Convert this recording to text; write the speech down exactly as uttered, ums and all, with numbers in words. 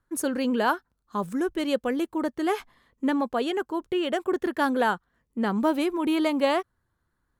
சொல்றீங்களா? அவ்ளோ பெரிய பள்ளிக்கூடத்துல நம்ம பையன கூப்ட்டு இடம் குடுத்துருக்காங்களா? நம்பவே முடியலங்க.